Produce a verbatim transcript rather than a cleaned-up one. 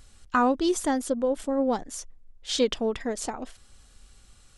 I'll be sensible for once, she told herself.